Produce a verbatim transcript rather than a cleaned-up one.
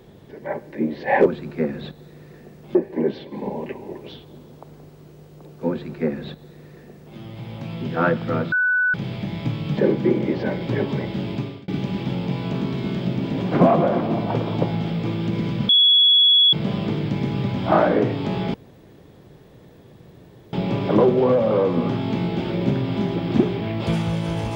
About these helpless he cares. Helpless mortals. Of course he cares. He died for us. Shall be his undoing. Father, I am a worm.